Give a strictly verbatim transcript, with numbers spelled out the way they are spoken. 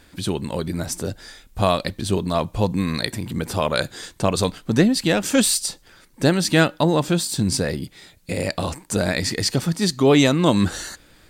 episoden og de neste par episodene av podden. Jeg tenker vi tar det, tar det sånn. Og det vi skal gjøre først, det vi skal gjøre aller først, synes jeg, er at jeg skal, jeg skal faktisk gå igjennom